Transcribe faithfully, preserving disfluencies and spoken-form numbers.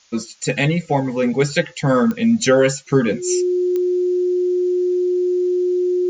opposed to any form of linguistic term in jurisprudence.